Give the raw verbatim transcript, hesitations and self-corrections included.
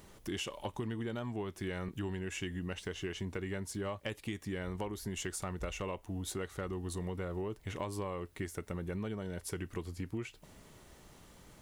és akkor még ugye nem volt ilyen jó minőségű mesterséges intelligencia, egy-két ilyen valószínűségszámítás alapú szövegfeldolgozó modell volt, és azzal készítettem egy ilyen nagyon-nagyon egyszerű prototípust.